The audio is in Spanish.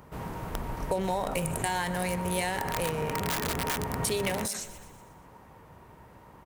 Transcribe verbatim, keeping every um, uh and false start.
cómo están hoy en día eh, chinos